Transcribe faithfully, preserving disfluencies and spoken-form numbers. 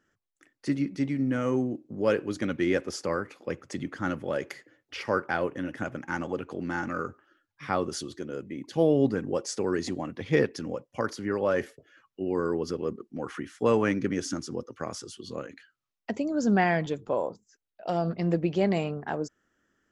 Did you did you know what it was going to be at the start? Like, did you kind of like chart out in a kind of an analytical manner how this was going to be told and what stories you wanted to hit and what parts of your life, or was it a little bit more free flowing? Give me a sense of what the process was like. I think it was a marriage of both. Um, in the beginning, I was